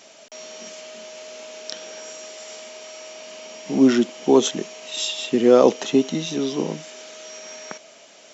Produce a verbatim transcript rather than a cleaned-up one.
выжить после сериал третий сезон.